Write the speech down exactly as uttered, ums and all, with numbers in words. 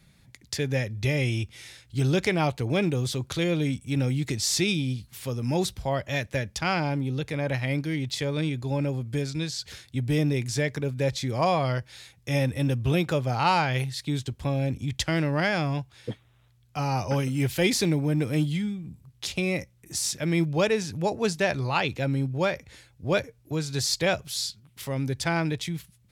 to that day, you're looking out the window. So clearly, you know, you could see for the most part at that time, you're looking at a hangar, you're chilling, you're going over business, you're being the executive that you are. And in the blink of an eye, excuse the pun, you turn around uh, or you're facing the window and you can't, I mean, what is, what was that like? I mean, what, what was the steps from the time that you